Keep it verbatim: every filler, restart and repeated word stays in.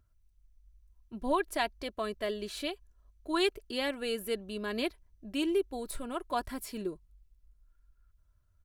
ভোর চারটে পঁয়তাল্লিশে কুয়েত এয়ারওয়েজের বিমানের দিল্লি পৌঁছনোর কথা ছিল